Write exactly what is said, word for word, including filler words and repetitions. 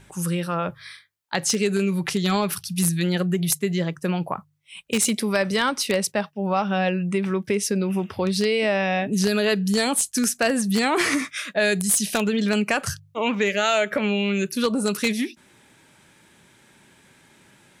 couvrir, euh, attirer de nouveaux clients pour qu'ils puissent venir déguster directement, quoi. Et si tout va bien, tu espères pouvoir euh, développer ce nouveau projet euh... J'aimerais bien, si tout se passe bien, euh, d'ici fin deux mille vingt-quatre. On verra, comme on a toujours des imprévus.